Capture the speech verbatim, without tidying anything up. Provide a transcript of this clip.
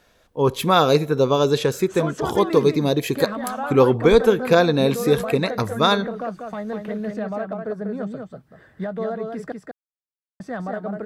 או תשמע, ראיתי את הדבר הזה שעשיתם פחות טוב, הייתי מעדיף שכ... כאילו הרבה יותר קל לנהל שיח כנה, אבל...